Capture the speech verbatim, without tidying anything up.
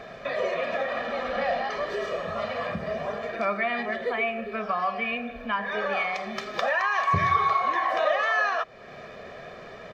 Program, we're playing Vivaldi, Not to the End.